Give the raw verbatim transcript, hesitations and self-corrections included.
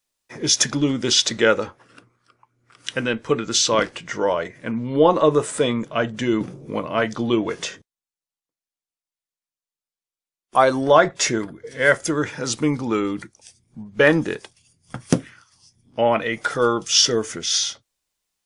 is to glue this together and then put it aside to dry. And one other thing I do when I glue it, I like to, after it has been glued, bend it on a curved surface.